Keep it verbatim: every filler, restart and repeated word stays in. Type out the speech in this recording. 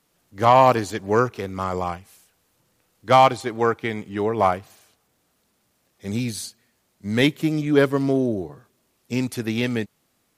God is at work in my life. God is at work in your life. And He's making you ever more into the image